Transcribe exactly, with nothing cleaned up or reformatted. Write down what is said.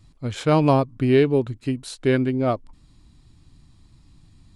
I shall not be able to keep standing up.